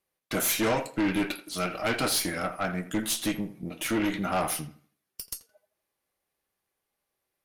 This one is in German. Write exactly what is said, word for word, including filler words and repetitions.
Der Fjord bildet seit alters her einen günstigen natürlichen Hafen.